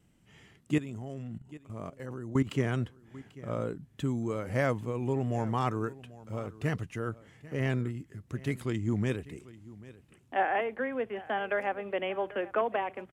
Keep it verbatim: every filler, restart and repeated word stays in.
getting home uh, every weekend uh, to uh, have a little more moderate uh, temperature and particularly humidity. I agree with you, Senator. Having been able to go back and